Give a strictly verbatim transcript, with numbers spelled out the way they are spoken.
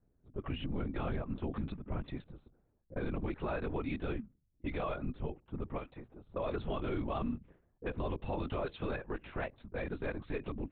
The Christian weren't going up and talking to the protesters. And then a week later, what do you do? You go out and talk to the protesters. So I just want to, um, if not apologise for that, retract that. Is that acceptable